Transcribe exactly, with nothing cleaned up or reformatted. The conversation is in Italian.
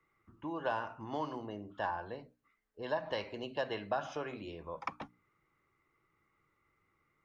Pittura monumentale e la tecnica del bassorilievo.